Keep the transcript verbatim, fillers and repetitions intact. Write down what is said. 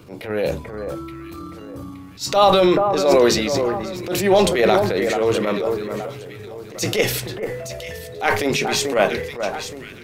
and career. career. career. Stardom, Stardom is not always easy, always but if you want to be an actor, you should always remember, it's a gift. Acting should be spread.